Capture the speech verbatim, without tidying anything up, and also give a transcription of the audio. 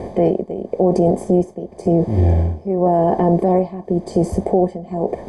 the, the audience you speak to, yeah. who are um, very happy to support and help